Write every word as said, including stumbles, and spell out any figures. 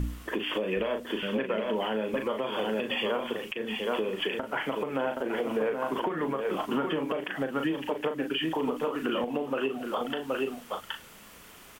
للطائرات نبعد على المظاهر الانحراف اللي كان فيه. احنا قلنا كله بما فيهم طارق احمد بديل فتره بشيء كل مطلق للعموم غير العموم غير مطلق.